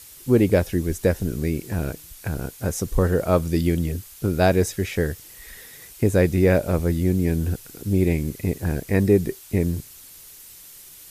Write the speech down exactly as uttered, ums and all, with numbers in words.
Woody Guthrie was definitely uh, uh, a supporter of the union. That is for sure. His idea of a union meeting uh, ended in